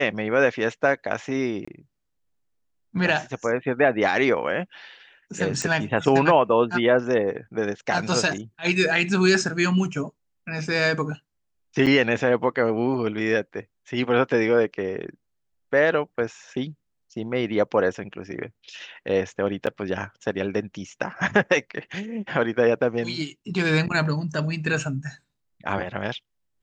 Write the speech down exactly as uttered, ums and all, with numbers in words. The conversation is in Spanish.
eh, me iba de fiesta casi, casi Mira, se puede decir de a diario, ¿eh? se, se Este, me, quizás se me- uno o dos ah, días de, de ah, descanso, entonces, sí. ahí, te- ahí te hubiera servido mucho en esa época. Sí, en esa época, uh, olvídate. Sí, por eso te digo de que, pero pues sí, sí me iría por eso inclusive. Este, ahorita pues ya sería el dentista. Que ahorita ya también, Oye, yo te tengo una pregunta muy interesante. a ver, a ver.